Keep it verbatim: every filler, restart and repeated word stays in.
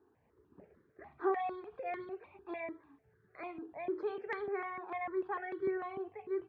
Hi, Sammy, and, and, and change my hair, and every time I do anything, it's